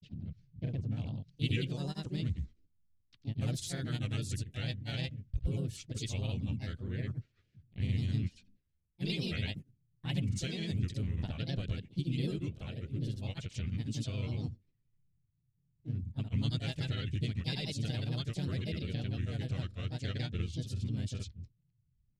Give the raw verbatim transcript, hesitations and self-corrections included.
It's about eighty people that for me. Yeah, I was starting out as a guy, I published this all of my career. And anyway, I didn't say anything to him about it, but he knew about it. He was watching. And so, a month after I became a guide, he said, I want to try to write a video where we talk about Jedi business. And I said,